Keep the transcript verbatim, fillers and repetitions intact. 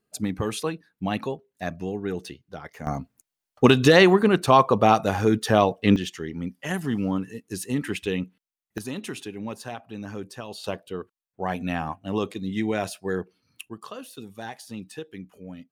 to me personally, Michael at bull realty dot com. Well, today we're going to talk about the hotel industry. I mean, everyone is interesting, is interested in what's happening in the hotel sector right now. Now, look, in the U S, we're, we're close to the vaccine tipping point,